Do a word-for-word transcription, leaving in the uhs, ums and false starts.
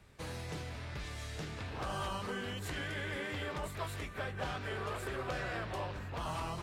А ми ті московські кайдани розірвемо.